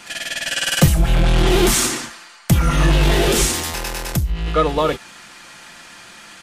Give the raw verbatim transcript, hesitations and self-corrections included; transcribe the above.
Got a lot of